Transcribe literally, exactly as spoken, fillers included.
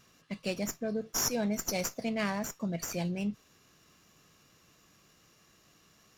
aquellas producciones ya estrenadas comercialmente.